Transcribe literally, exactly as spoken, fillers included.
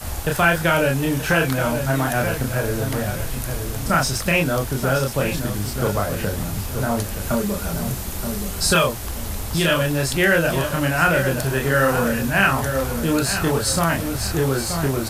If I've got a new treadmill, I might have a competitive advantage. It's not sustained though, because the other place you just go buy a treadmill. Now we, now we both have one. So, you know, in this era that we're coming out of into the era we're in now, it was it was science. It was it was